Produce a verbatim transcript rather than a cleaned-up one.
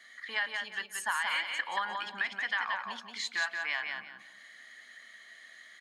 kreative Zeit und ich möchte da auch nicht gestört werden.